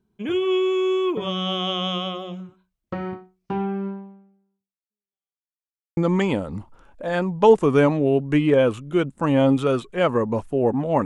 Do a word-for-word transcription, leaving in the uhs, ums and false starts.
Nua. The men, and both of them will be as good friends as ever before morning.